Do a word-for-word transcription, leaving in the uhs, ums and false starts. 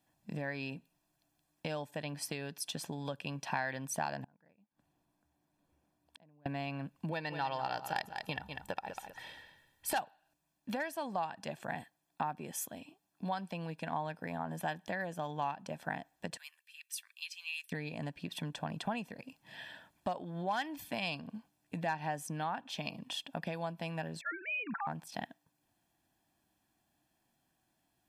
very ill-fitting suits, just looking tired and sad and hungry. And women, women, women not allowed outside, outside, you know, you know, the vibes. The vibes. So there's a lot different, obviously. One thing we can all agree on is that there is a lot different between the peeps from eighteen eighty-three and the peeps from twenty twenty-three. But one thing that has not changed, okay, one thing that is constant